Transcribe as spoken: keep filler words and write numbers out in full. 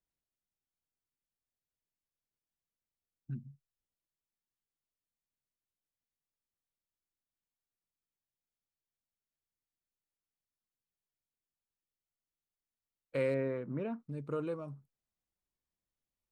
Eh, mira, no hay problema.